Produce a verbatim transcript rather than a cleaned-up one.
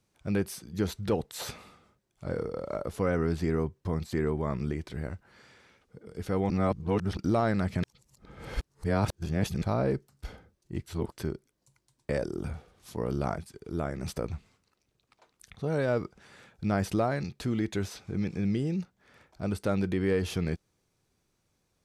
and it's just dots uh, for every zero point zero one liter here. If I want to upload this line, I can yeah type equal to L for a line line instead. So here I have a nice line, two liters in mean, and the standard deviation is